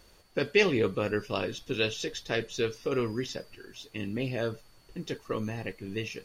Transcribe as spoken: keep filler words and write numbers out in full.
Papilio butterflies possess six types of photoreceptors and may have pentachromatic vision.